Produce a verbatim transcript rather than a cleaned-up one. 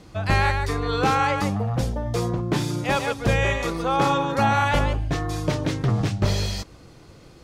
Acting like everything was alright.